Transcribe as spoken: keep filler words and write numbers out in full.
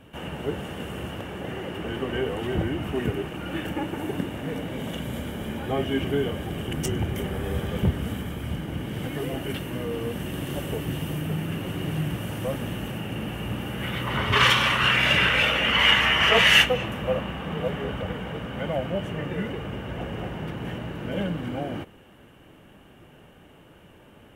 Oui. Désolé, oui, oui, il faut y aller. Là, je vais, là, je vais, je vais monter sur le transport. Stop, stop, voilà. Maintenant, on monte sur le but. Mais non.